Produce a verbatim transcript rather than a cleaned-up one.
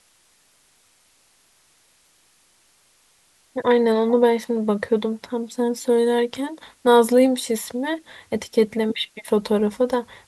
Aynen onu ben şimdi bakıyordum tam sen söylerken. Nazlı'ymış ismi. Etiketlemiş bir fotoğrafa da.